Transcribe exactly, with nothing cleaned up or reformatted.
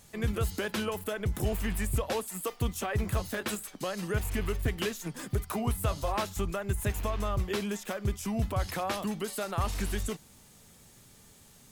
In das Battle auf deinem Profil siehst du aus, als ob du einen Scheidenkraft hättest. Mein Rap-Skill wird verglichen mit Cool Savage und deine Sexpartner haben Ähnlichkeit mit Chewbacca. Du bist ein Arschgesicht und